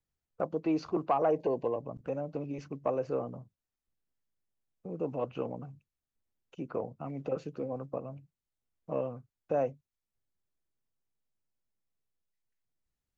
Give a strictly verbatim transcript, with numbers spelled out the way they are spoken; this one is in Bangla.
তারপর তো স্কুল পালাইতো পোলাপান, তাই না? তুমি কি স্কুল পালাইছো জানো? তুমি তো ভদ্র মনে হয়। কি কও, আমি তো আছি, তুমি মনে পালাম। ও, তাই?